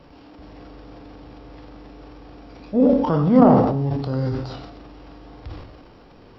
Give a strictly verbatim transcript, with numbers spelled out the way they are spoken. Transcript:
okko не работает.